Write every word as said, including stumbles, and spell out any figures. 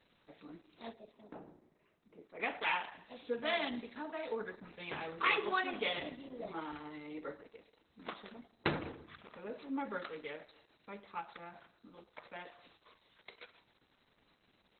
This one. I like this one. Okay, so I got that. So then, because I ordered something, I was I able to get my birthday gift. So this is my birthday gift by Tatcha. Little set.